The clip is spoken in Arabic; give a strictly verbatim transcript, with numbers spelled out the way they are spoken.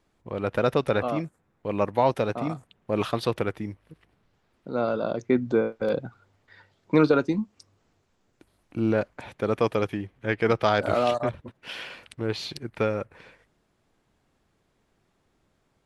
ولا تلاتة اه. وتلاتين ولا أربعة وتلاتين اه. ولا خمسة وتلاتين؟ لا لا اكيد آه، اتنين وتلاتين. لا، تلاتة وتلاتين. هي كده تعادل. آه. ماشي انت.